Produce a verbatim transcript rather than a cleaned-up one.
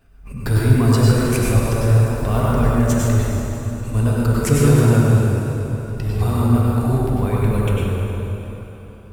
घरी माझ्याकडे जबाबदाऱ्या पार पाडण्यासाठी मला कर्ज घ्यावं लागलं तेव्हा मला खूप वाईट वाटलं.